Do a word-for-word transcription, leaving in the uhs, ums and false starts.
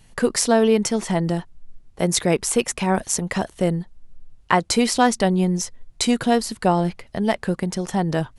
Cook slowly until tender, then scrape six carrots and cut thin. Add two sliced onions, two cloves of garlic and let cook until tender.